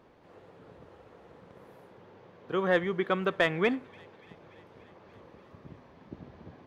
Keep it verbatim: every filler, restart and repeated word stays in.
Dhruv, have you become the penguin?